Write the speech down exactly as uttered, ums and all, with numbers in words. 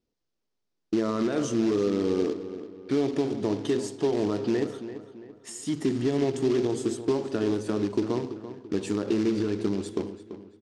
Il y a un âge où, euh, peu importe dans quel sport on va te mettre, si tu es bien entouré dans ce sport, que tu arrives à te faire des copains, bah, tu vas aimer directement le sport.